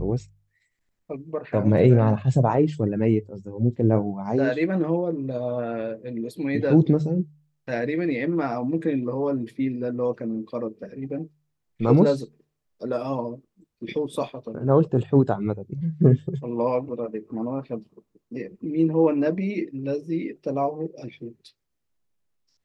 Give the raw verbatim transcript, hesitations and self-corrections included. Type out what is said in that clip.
بص. اكبر طب حيوان ما في ايه، ما على العالم. حسب عايش ولا ميت قصدي، هو ممكن لو عايش. تقريبا هو ال- اللي اسمه ايه ده. الحوت مثلا. تقريبا يا اما او ممكن اللي هو الفيل ده اللي هو كان انقرض تقريبا. الحوت ماموس. الازرق. لا اه. الحوت صح طبعا. انا قلت الحوت عامة. الله اكبر عليك، ما انا خد. مين هو النبي الذي ابتلعه الحوت؟